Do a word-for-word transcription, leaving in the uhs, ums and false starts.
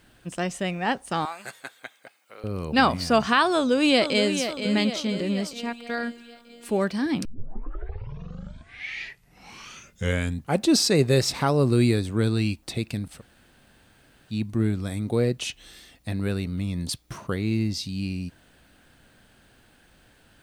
since I sang that song. oh, no, man. so hallelujah, hallelujah is, is mentioned in this chapter four times. And I'd just say this, hallelujah is really taken from Hebrew language and really means praise ye.